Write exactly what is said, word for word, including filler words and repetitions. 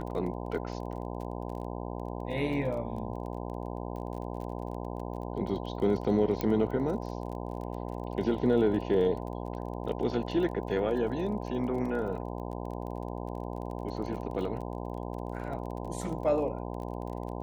Contexto. Ey, um... Entonces, pues con esta morra sí me enojé más. Y al final le dije, no, pues al chile que te vaya bien, siendo una... ¿Uso cierta palabra? Ajá, usurpadora.